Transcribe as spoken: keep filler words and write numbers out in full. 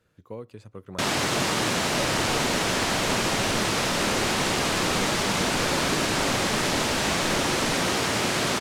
και στα προκριματικά.